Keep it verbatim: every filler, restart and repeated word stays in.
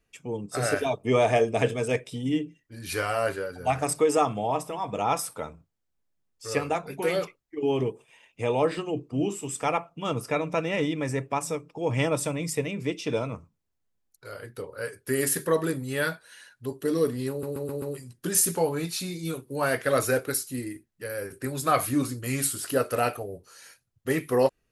Tipo, não sei se você já É, viu a realidade, mas aqui, já, já, já. lá com as coisas à mostra, é um abraço, cara. Se Pronto. andar com Então, correntinha de ouro, relógio no pulso, os caras, mano, os caras não tá nem aí, mas aí passa correndo, assim, eu nem, você nem vê tirando. é, então é, tem esse probleminha do Pelourinho, principalmente em com aquelas épocas que é, tem uns navios imensos que atracam bem próximo.